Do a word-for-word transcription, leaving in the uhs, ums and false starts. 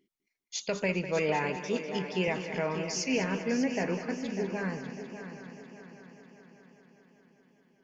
Στο περιβολάκι η κυρα-Φρόνηση άπλωνε τα ρούχα της μπουγάδι.